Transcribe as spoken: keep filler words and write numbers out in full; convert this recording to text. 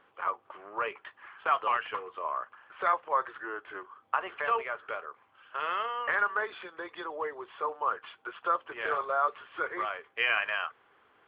how great South Park shows are. South Park is good too. I think Family so, Guy's better. Um, Animation, they get away with so much. The stuff that yeah. they're allowed to say. Right. Yeah, I know.